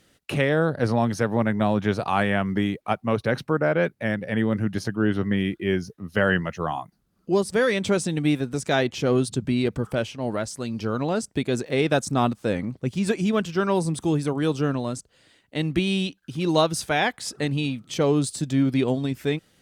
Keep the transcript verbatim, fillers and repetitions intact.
care as long as everyone acknowledges I am the utmost expert at it, and anyone who disagrees with me is very much wrong. Well, it's very interesting to me that this guy chose to be a professional wrestling journalist because A, that's not a thing. Like he's a, he went to journalism school, he's a real journalist, and B, he loves facts, and he chose to do the only thing